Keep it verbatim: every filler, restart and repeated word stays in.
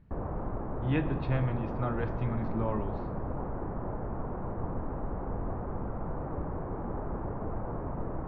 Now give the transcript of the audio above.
Yet the chairman is not resting on his laurels.